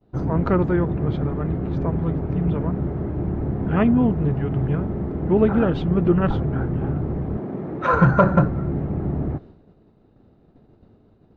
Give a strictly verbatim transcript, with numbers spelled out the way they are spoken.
Ankara'da yoktu mesela. Ben ilk İstanbul'a gittiğim zaman aynı oldu ne diyordum ya. Yola girersin ve dönersin yani ya.